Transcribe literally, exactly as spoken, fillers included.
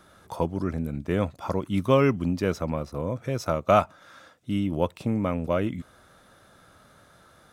거부를 했는데요. 바로 이걸 문제 삼아서 회사가 이 워킹맘과의